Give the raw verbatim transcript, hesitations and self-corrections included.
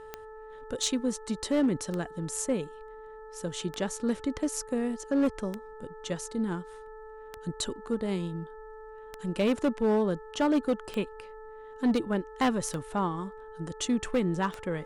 but she was determined to let them see, so she just lifted her skirt a little, but just enough, and took good aim, and gave the ball a jolly good kick, and it went ever so far, and the two twins after it.